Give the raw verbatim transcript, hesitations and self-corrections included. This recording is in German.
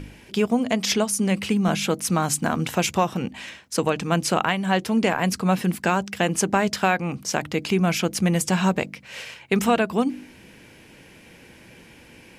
Die Regierung entschlossene Klimaschutzmaßnahmen versprochen. So wollte man zur Einhaltung der eins Komma fünf Grad Grenze beitragen, sagte Klimaschutzminister Habeck. Im Vordergrund